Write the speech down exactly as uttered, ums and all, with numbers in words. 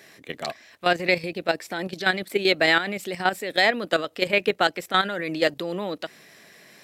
के कहा। वाज़ेह रहे कि पाकिस्तान की जानिब से ये बयान इस लिहाज से गैर मुतवक्के है कि पाकिस्तान और इंडिया दोनों